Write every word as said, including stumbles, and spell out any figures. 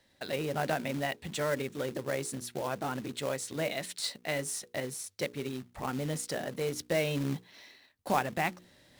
And I don't mean that pejoratively, the reasons why Barnaby Joyce left as as Deputy Prime Minister. There's been quite a back